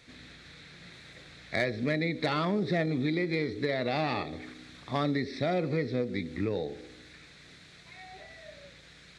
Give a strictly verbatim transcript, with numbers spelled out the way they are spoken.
As many towns and villages there are on the surface of the globe,